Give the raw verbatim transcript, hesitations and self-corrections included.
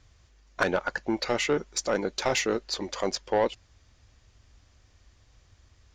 Eine Aktentasche ist eine Tasche zum Transport